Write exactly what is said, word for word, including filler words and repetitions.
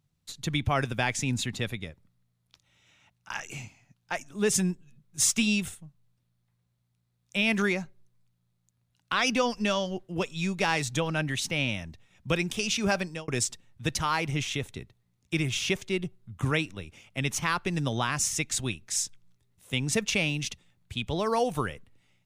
to be part of the vaccine certificate. I, I listen, Steve, Andrea, I don't know what you guys don't understand, but in case you haven't noticed, the tide has shifted. It has shifted greatly, and it's happened in the last six weeks. Things have changed. People are over it.